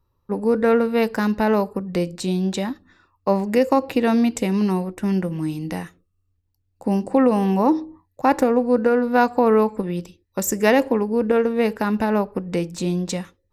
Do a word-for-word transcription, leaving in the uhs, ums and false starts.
Luguudo oluva e Kampala okudda e Jinja ovugeko kilomita emu n'obutundu mwenda. Ku nkulungo kwata oluguudo oluvaako olwokubiri osigale ku luguudo oluva e Kampala okudda e Jinja.